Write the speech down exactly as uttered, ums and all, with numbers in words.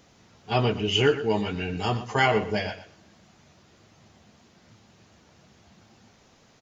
I'm a dessert woman and I'm proud of that.